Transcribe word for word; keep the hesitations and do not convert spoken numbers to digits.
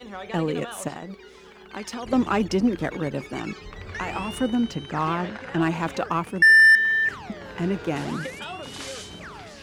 Elliot said. I tell them I didn't get rid of them. I offer them to God, and I have to offer them and again